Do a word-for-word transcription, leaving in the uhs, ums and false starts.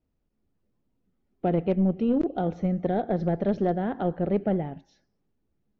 Per aquest motiu, el centre es va traslladar al carrer Pallars.